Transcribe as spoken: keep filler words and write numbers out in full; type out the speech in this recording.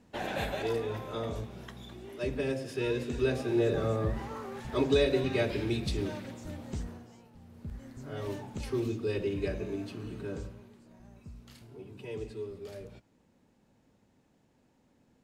And um, like Pastor said, it's a blessing that um, I'm glad that he got to meet you. I'm truly glad that he got to meet you, because when you came into his life,